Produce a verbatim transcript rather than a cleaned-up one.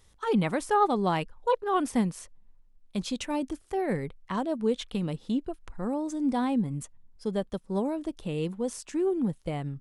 I never saw the like. What nonsense!" And she tried the third, out of which came a heap of pearls and diamonds, so that the floor of the cave was strewn with them.